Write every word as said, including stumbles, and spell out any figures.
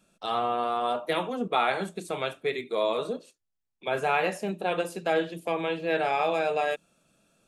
Ah, tem alguns bairros que são mais perigosos, mas a área central da cidade, de forma geral, ela é.